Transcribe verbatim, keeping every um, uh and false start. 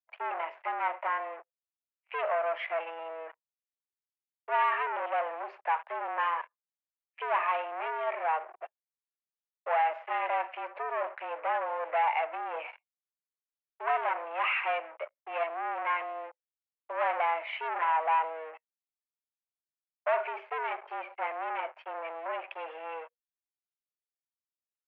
سنة في أورشليم، وعمل المستقيم في عيني الرب، وسار في طرق داود أبيه، ولم يحد يمينا ولا شمالا. وفي السنة الثامنة من ملكه